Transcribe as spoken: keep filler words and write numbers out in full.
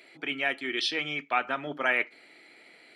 принятию решений по одному проекту.